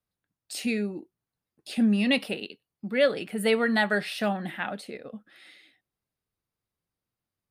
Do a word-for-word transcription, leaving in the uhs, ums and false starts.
to communicate, really, 'cause they were never shown how to.